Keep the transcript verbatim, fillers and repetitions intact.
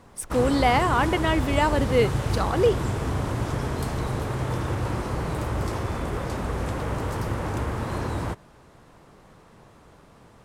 ஸ்கூல்ல ஆண்டு நாள் விழா வருது, ஜாலி.